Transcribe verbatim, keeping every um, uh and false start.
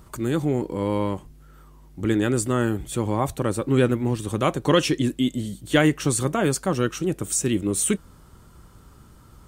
книгу, о, блін, я не знаю цього автора, ну я не можу згадати. Коротше, і, і, і я якщо згадаю, я скажу, якщо ні, то все рівно. Суть